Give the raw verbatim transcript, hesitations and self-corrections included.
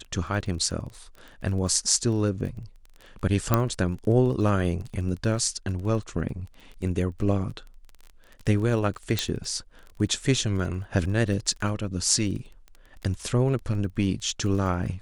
to hide himself and was still living, but he found them all lying in the dust and weltering in their blood. They were like fishes, which fishermen have netted out of the sea, and thrown upon the beach to lie